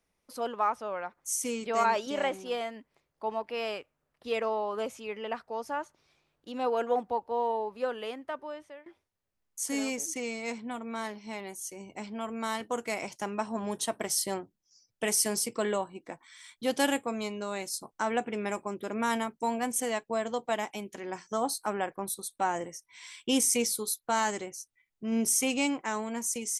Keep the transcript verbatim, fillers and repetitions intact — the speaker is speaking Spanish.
usó el vaso, ¿verdad? Sí, te Yo ahí entiendo. recién como que quiero decirle las cosas y me vuelvo un poco violenta, puede ser. Creo Sí, que. sí, es normal, Génesis, es normal porque están bajo mucha presión, presión psicológica. Yo te recomiendo eso. Habla primero con tu hermana, pónganse de acuerdo para entre las dos hablar con sus padres. Y si sus padres mm, siguen aún así